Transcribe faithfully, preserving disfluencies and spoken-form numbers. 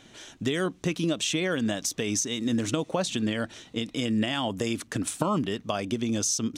They're picking up share in that space, and, and there's no question there. And, and now they've confirmed it by giving us some